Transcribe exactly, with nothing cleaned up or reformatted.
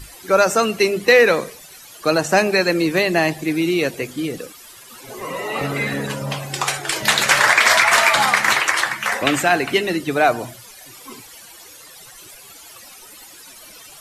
Corazón tintero, con la sangre de mis venas escribiría te quiero. González, ¿quién me ha dicho bravo?